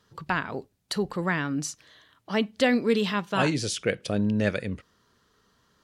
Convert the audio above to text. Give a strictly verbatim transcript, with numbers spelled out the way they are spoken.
talk about, talk around. I don't really have that. I use a script. I never improv.